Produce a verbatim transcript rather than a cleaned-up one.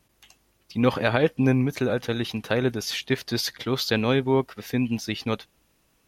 Die noch erhaltenen mittelalterlichen Teile des Stiftes Klosterneuburg befinden sich nord